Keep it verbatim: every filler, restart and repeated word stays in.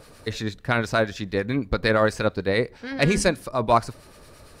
if she kind of decided she didn't, but they'd already set up the date. Mm-hmm. And he sent a box of